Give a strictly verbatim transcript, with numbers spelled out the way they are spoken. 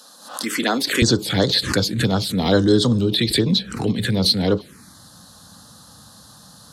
Die Finanzkrise zeigt, dass internationale Lösungen nötig sind, um internationale